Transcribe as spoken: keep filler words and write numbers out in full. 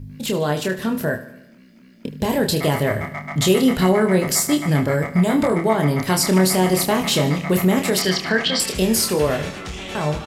Visualize your comfort. Better together. J D Power ranks Sleep Number number one in customer satisfaction with mattresses purchased in-store. Now,